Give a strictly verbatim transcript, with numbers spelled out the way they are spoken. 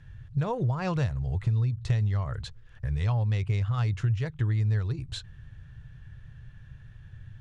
No wild animal can leap ten yards, and they all make a high trajectory in their leaps.